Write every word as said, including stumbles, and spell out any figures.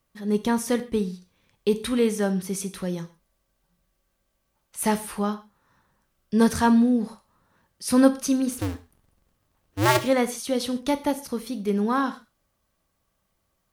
n'est qu'un seul pays, et tous les hommes ses citoyens. Sa foi, notre amour, son optimisme, malgré la situation catastrophique des Noirs,